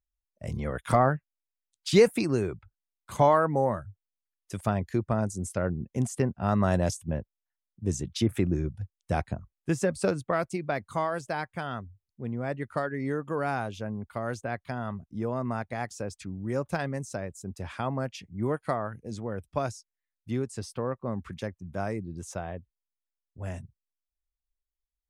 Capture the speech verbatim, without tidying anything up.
and your car. Jiffy Lube, car more. To find coupons and start an instant online estimate, visit jiffy lube dot com. This episode is brought to you by cars dot com. When you add your car to your garage on cars dot com, you'll unlock access to real-time insights into how much your car is worth. Plus, view its historical and projected value to decide when